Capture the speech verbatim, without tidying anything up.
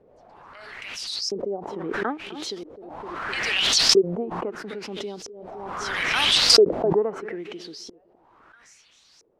soixante et un tiret un et tiré et de l'article D quatre cent soixante et un tiret un du Code de la sécurité sociale.